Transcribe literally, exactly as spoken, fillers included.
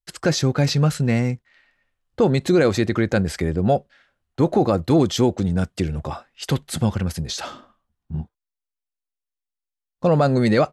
いくつか紹介しますね。とみっつぐらい教えてくれたんですけれども、どこがどうジョークになっているのか一つもわかりませんでした。うん、この番組では